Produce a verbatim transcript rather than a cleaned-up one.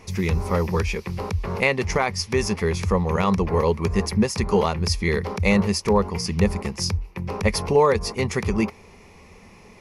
and fire worship, and attracts visitors from around the world with its mystical atmosphere and historical significance. Explore its intricately